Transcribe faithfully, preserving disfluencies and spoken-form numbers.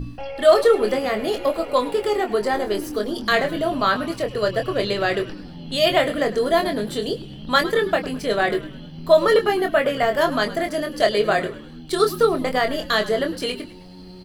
రోజు ఉదయాన్నే ఒక కొంకికర్ర భుజాన వేసుకుని అడవిలో మామిడి చెట్టు వద్దకు వెళ్లేవాడు. ఏడడుగుల దూరాన నుంచుని మంత్రం పఠించేవాడు. కొమ్మలపైన పడేలాగా మంత్రజలం చల్లేవాడు. చూస్తూ ఉండగానే ఆ జలం చిలికి